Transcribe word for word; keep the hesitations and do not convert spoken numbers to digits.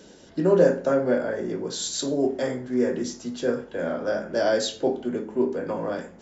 You know that time where I was so angry at this teacher that I that that I spoke to the group and all right